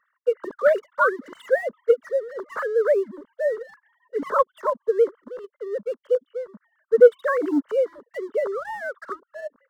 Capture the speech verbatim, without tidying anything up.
It's a great unsweet cinnamon and the raisin spoon. The top chops the mincemeat in the big kitchen with its shining tins and general comfort.